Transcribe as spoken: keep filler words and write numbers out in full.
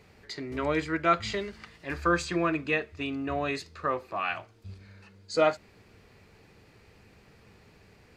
to noise reduction, and first you want to get the noise profile. So after